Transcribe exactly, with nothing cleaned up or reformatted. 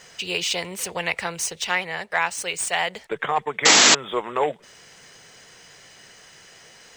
negotiations when it comes to China, Grassley said. The complications of no